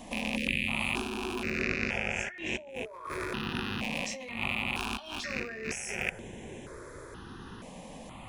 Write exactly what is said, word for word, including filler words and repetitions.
Angel Rose.